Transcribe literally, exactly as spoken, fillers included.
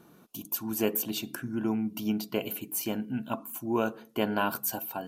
Die zusätzliche Kühlung dient der effizienten Abfuhr der Nachzerfallstoffe.